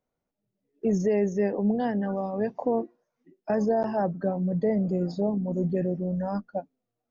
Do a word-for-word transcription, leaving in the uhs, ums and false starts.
izeze umwana wawe ko azahabwa umudendezo mu rugero runaka